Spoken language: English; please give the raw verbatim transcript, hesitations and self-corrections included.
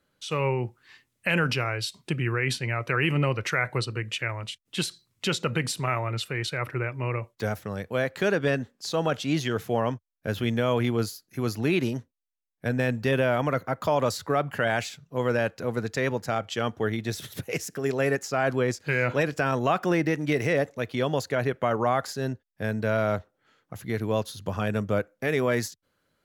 so energized to be racing out there, even though the track was a big challenge. Just just a big smile on his face after that moto. Definitely. Well, it could have been so much easier for him. As we know, he was he was leading, and then did a I'm gonna I call it a scrub crash over that over the tabletop jump where he just basically laid it sideways, yeah. laid it down. Luckily, it didn't get hit. Like he almost got hit by Roczen, and uh, I forget who else was behind him. But anyways,